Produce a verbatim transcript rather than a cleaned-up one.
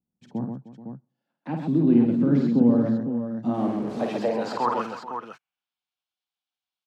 Score? Score? Absolutely. In the first score, um, I should say in the score to the score to the